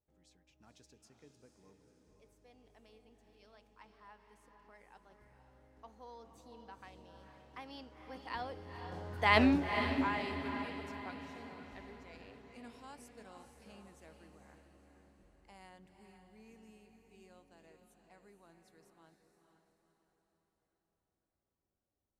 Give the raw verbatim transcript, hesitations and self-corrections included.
research, not just at SickKids, but globally. It's been amazing to feel like I have the support of like a whole team behind me. I mean, without them, I wouldn't be able to function every day. In a hospital, pain is everywhere. And we really feel that it's everyone's responsibility.